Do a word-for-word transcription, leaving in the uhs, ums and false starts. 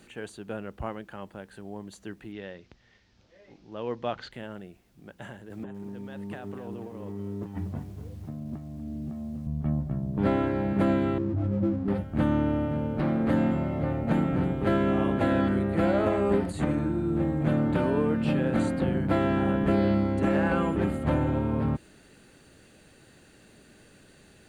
Sheriff's about an apartment complex in Warminster, P A. Lower Bucks County, the meth, the meth capital of the world. I'll never go to Dorchester. I've been down before.